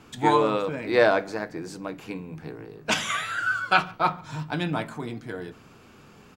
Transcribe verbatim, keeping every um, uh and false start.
wrong thing. Yeah, exactly. This is my king period. I'm in my queen period.